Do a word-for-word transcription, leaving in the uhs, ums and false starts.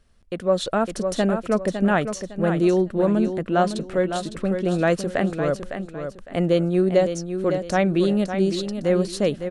It was after ten o'clock at night when the old woman at last approached the twinkling lights of Antwerp, and they knew that, for the time being at least, they were safe.